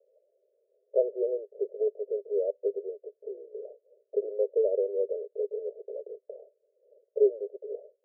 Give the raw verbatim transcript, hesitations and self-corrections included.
장수영은 칠십오 퍼센트의 압도적인 득표율로 그린머슬 아로니아 당의 대통령 후보가 됐다. 그 누구도